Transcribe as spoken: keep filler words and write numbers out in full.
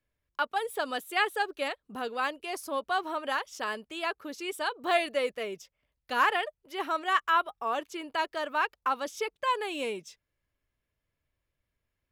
अपन समस्यासभकेँ भगवानकेँ सौंपब हमरा शान्ति आ खुशीसँ भरि दैत अछि कारण जे हमरा आब आओर चिन्ता करबाक आवश्यकता नहि अछि।